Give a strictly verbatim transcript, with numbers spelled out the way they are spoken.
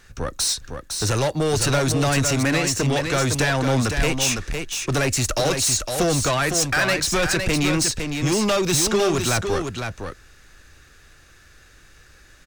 Brooks. Brooks. There's a lot more There's to those ninety to those minutes than what goes down, what goes on, the down on the pitch. With the latest odds, the latest odds form, guides, form guides, and expert and opinions, expert opinions, you'll know the you'll score know with Ladbrokes.